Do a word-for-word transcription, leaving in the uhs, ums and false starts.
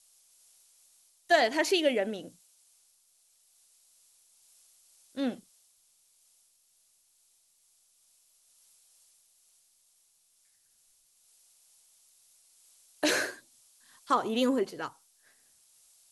对，它是一个人名。嗯。好，一定会知道。